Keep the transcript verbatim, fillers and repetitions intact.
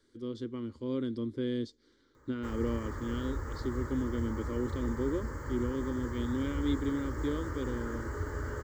que todo sepa mejor, entonces nada, bro, al final así fue como que me empezó a gustar un poco y luego como que no era mi primera opción, pero